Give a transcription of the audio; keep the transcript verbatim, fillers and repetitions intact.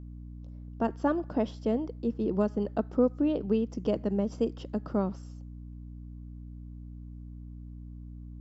But some questioned if it was an appropriate way to get the message across.